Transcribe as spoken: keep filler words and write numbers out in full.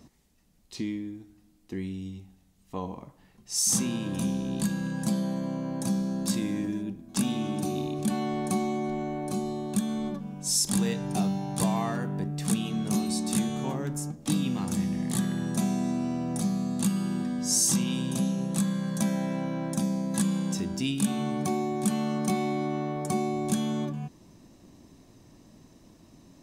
two, three, four. C to D. Split a bar between those two chords, E minor. C to D.